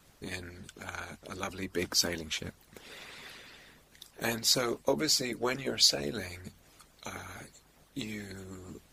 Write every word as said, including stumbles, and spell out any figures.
in uh, a lovely big sailing ship. And so obviously when you're sailing, uh, you